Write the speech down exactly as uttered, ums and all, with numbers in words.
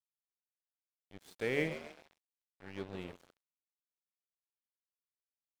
You stay or you leave.